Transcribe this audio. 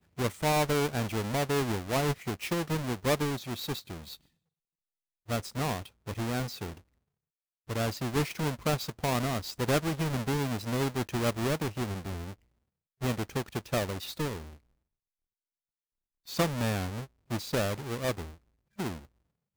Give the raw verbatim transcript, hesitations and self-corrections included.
your father and your mother, your wife, your children, your brothers, your sisters." That's not what he answered. But as he wished to impress upon us that every human being is neighbor to every other human being, he undertook to tell a story. "Some man," he said, or other. "Who?"